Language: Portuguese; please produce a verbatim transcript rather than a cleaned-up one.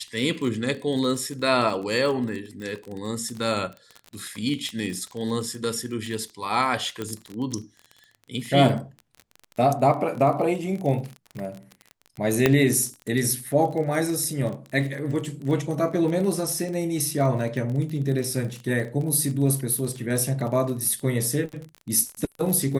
tempos, né, com o lance da wellness, né, com o lance da, do fitness, com o lance das cirurgias plásticas e tudo. Enfim. Cara, dá, dá, pra, dá pra ir de encontro, né? Mas eles, eles focam mais assim, ó. É, eu vou te, vou te contar pelo menos a cena inicial, né? Que é muito interessante, que é como se duas pessoas tivessem acabado de se conhecer, estão se